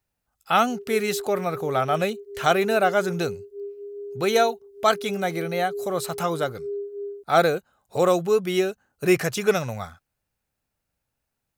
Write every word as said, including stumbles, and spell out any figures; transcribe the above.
आं पेरिस कर्नारखौ लानानै थारैनो रागा जोंदों। बैयाव पार्किं नागिरनाया खर'साथाव जागोन, आरो हरावबो बेयो रैखाथि गोनां नङा!